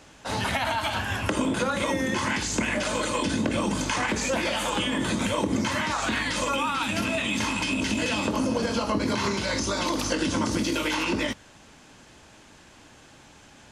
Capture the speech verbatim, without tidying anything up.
Every time I switch it, know they need that.